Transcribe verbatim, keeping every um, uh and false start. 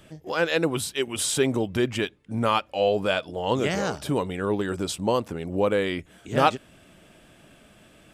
Well, and, and it was it was single digit not all that long yeah. ago, too. I mean, earlier this month. I mean, what a yeah, not.